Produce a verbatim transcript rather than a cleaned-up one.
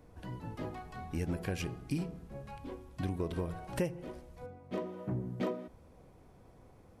Jedna kaže i, druga odgovara te.